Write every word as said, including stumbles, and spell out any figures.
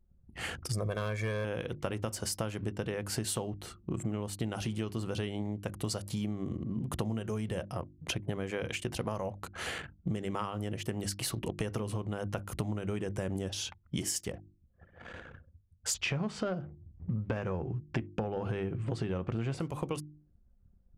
To znamená, že tady ta cesta, že by tedy jaksi soud v minulosti nařídil to zveřejnění, tak to zatím k tomu nedojde a řekněme, že ještě třeba rok minimálně, než ten městský soud opět rozhodne, tak k tomu nedojde téměř jistě. Z čeho se berou ty polohy vozidel? Protože jsem pochopil,